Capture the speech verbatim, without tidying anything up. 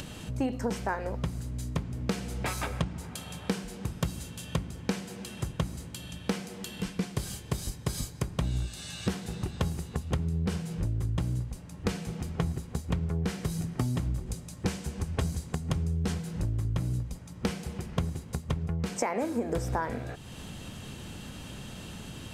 তীর্থস্থানও। Channel Hindustan.